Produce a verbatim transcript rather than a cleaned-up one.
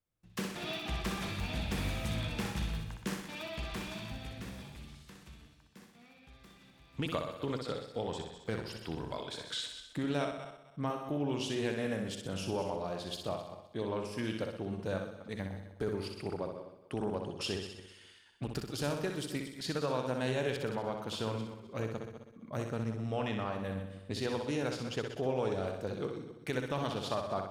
Mika, tunnet sä olosi perusturvalliseksi? Kyllä mä kuulun siihen enemmistöön suomalaisista, jolla on syytä tuntea ikään kuin perusturvatuksi. Mutta se on tietysti sillä tavalla tämä meidän järjestelmä, vaikka se on aika, aika niin kuin moninainen, niin siellä on vielä sellaisia koloja, että kelle tahansa saattaa